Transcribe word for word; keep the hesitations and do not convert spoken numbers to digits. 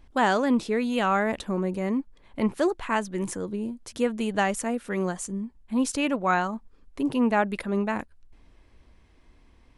Well, and here ye are at home again, and Philip has been, Sylvie, to give thee thy ciphering lesson, and he stayed a while, thinking thou'd be coming back.